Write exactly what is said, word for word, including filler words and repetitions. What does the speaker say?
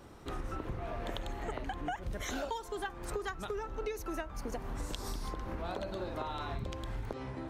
Oh scusa, scusa, Ma... scusa, oddio scusa, scusa. Guarda dove vai.